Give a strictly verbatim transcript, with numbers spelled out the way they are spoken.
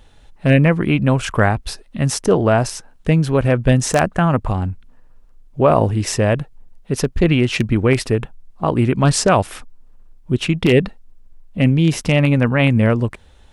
and I never eat no scraps, and still less things what have been sat down upon. Well, he said, it's a pity it should be wasted. I'll eat it myself. Which he did, and me standing in the rain there looking.